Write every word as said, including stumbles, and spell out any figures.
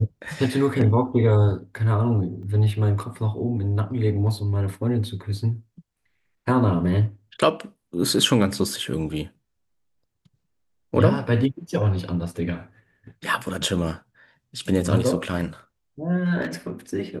Ich hätte nur keinen Bock, Digga, keine Ahnung, wenn ich meinen Kopf nach oben in den Nacken legen muss, um meine Freundin zu küssen. Hell no, man. Ich glaube, es ist schon ganz lustig irgendwie, Ja, oder? bei dir geht's ja auch nicht anders, Digga. Ja, Bruder, chill mal. Ich bin jetzt auch Ja, nicht so doch. klein. Ja, eins Komma fünfzig.